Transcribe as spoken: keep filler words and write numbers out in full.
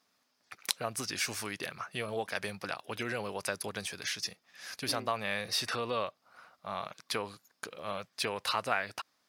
让自己舒服一点嘛，因为我改变不了，我就认为我在做正确的事情。就像当年希特勒啊、呃，就呃就他在